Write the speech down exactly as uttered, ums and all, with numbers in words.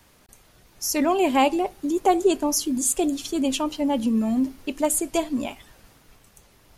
Selon les règles, l'Italie est ensuite disqualifiée des championnats du monde et placée dernière.